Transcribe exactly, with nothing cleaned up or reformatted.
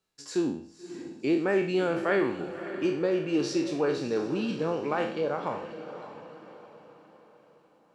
too. It may be unfavorable. It may be a situation that we don't like at all.